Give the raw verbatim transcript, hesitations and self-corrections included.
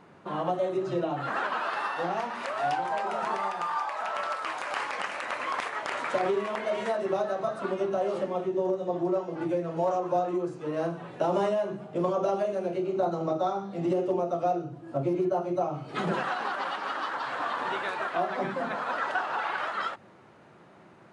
好，大家一起起来，来，sabi naman kanina, di ba? Dapat sumunod tayo sa mga tuturo ng magulang, magbigay ng moral values, ganyan. Tama yan. Yung mga bagay na nakikita ng mata, hindi yan tumatagal. Nakikita kita. Hindi ka.